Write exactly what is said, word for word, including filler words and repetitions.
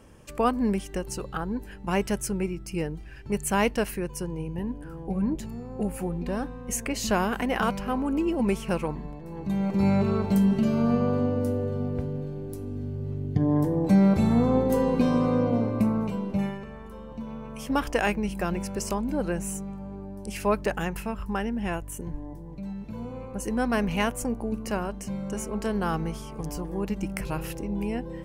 spornen mich dazu an, weiter zu meditieren, mir Zeit dafür zu nehmen und, oh Wunder, es geschah eine Art Harmonie um mich herum. Ich machte eigentlich gar nichts Besonderes. Ich folgte einfach meinem Herzen. Was immer meinem Herzen gut tat, das unternahm ich, und so wurde die Kraft in mir